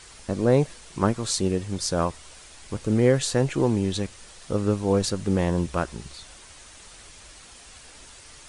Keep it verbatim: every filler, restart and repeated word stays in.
At length Michael seated himself, with the mere sensual music of the voice of the man in buttons.